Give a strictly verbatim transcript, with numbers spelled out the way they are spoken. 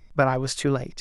but I was too late.